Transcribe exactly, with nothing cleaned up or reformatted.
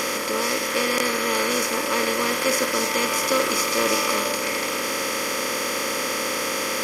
actual era el realismo, al igual que su contexto histórico.